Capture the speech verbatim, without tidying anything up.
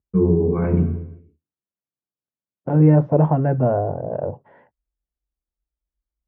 وعادي. هي الصراحة لعبة